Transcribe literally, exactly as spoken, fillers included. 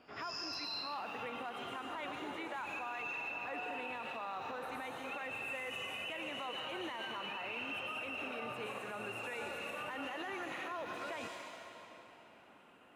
help them to be part of the Green Party campaign. We can do that by opening up our policy making processes, getting involved in their campaigns, in communities and on the streets, and letting them help shape